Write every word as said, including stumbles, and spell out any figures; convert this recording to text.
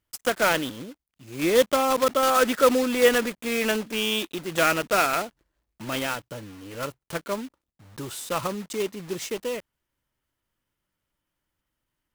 पुस्तकानि एतावता अधिकमूल्येन विक्रीणन्ति इति जानता मया तन्निरर्थकं दुस्सहं चेति दृश्यते।